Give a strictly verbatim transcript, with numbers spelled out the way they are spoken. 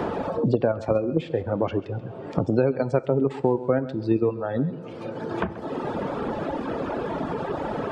যেটা অ্যান্সার আসবে সেটা এখানে বসাইতে হবে। আচ্ছা যাই হোক অ্যান্সারটা হলো ফোর পয়েন্ট জিরো নাইন